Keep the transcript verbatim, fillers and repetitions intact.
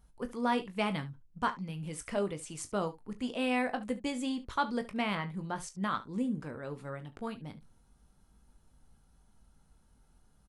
with light venom, buttoning his coat as he spoke with the air of the busy public man who must not linger over an appointment.